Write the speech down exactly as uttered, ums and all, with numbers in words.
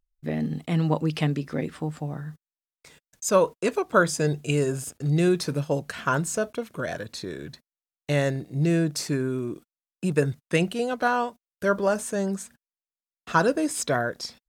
and, and what we can be grateful for. So if a person is new to the whole concept of gratitude and new to even thinking about their blessings, how do they start